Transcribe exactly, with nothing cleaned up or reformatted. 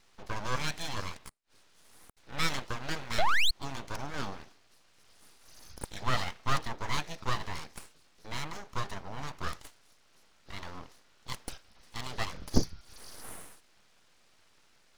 Favorito medio por menos uno por nueve igual a cuatro por x cuadrado menos cuatro por uno cuatro menos uno. Ya está, ya no tenemos.